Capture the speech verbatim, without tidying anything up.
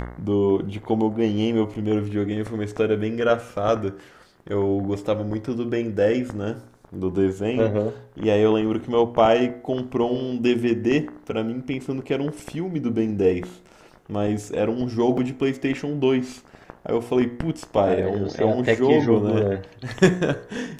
do, de como eu ganhei meu primeiro videogame. Foi uma história bem engraçada. Eu gostava muito do Ben dez, né? Do desenho. Uhum. E aí eu lembro que meu pai comprou um D V D pra mim pensando que era um filme do Ben dez. Mas era um jogo de PlayStation dois. Aí eu falei, putz, pai, é um, é um jogo, jogo, né?